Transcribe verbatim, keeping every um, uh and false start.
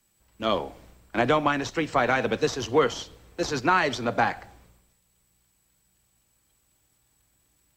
No. And I don't mind a street fight either, but this is worse. This is knives in the back.